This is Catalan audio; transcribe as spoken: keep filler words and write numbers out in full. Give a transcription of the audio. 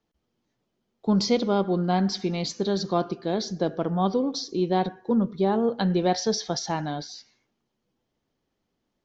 Conserva abundants finestres gòtiques de permòdols i d'arc conopial en diverses façanes.